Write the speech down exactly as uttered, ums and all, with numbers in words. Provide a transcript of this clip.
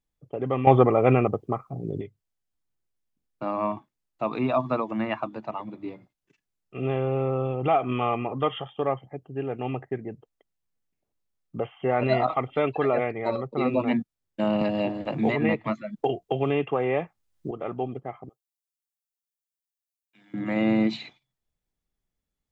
تقريبا معظم الاغاني انا بسمعها يعني ليه. اه. طب ايه افضل اغنيه حبيتها لعمرو دياب؟ أه لا، ما ما اقدرش احصرها في الحته دي لان هم كتير جدا. بس يعني آه، حرفيا كل حاجات اغاني، يعني قريبه مثلا من آه اغنيه منك مثلا. اغنيه وياه والالبوم بتاعها. ماشي.